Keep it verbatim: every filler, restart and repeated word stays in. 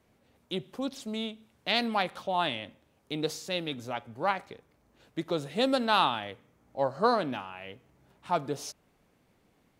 it puts me and my client in the same exact bracket, because him and I, or her and I, have the